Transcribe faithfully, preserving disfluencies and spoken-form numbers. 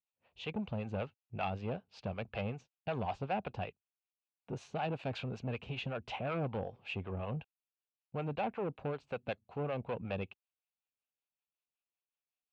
She complains of nausea, stomach pains, and loss of appetite. The side effects from this medication are terrible, she groaned. When the doctor reports that the quote-unquote medication